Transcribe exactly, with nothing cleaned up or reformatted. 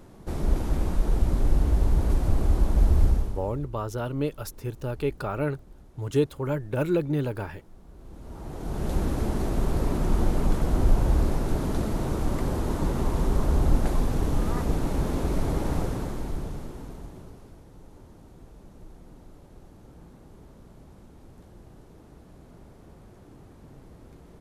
Bond बाज़ार में अस्थिरता के कारण मुझे थोड़ा डर लगने लगा है।